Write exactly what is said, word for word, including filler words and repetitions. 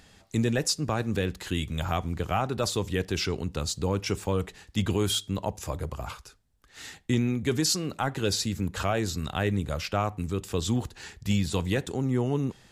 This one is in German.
In den letzten beiden Weltkriegen haben gerade das sowjetische und das deutsche Volk die größten Opfer gebracht. In gewissen aggressiven Kreisen einiger Staaten wird versucht, die Sowjetunion